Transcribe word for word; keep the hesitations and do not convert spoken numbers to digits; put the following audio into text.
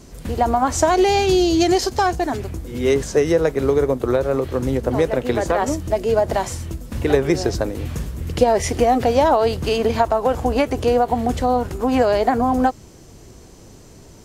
Y la mamá sale y en eso estaba esperando. ¿Y es ella la que logra controlar a los otros niños también, no, tranquilizarlos? La que iba atrás. ¿Qué les dice esa niña? Que a veces se quedan callados y que les apagó el juguete, que iba con mucho ruido. Era una...